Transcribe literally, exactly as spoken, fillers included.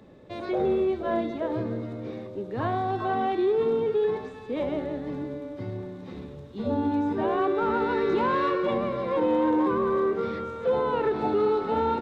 Говорили все, и сама я верила сердцу.